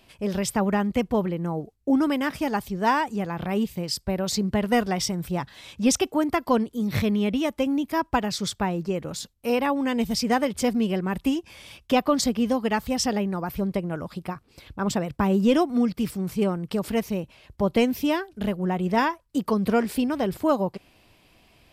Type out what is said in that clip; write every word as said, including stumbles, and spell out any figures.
el restaurante Poblenou. Un homenaje a la ciudad y a las raíces, pero sin perder la esencia. Y es que cuenta con ingeniería técnica para sus paelleros. Era una necesidad del chef Miguel Martí que ha conseguido gracias a la innovación tecnológica. Vamos a ver, paellero multifunción que ofrece potencia, regularidad y control fino del fuego.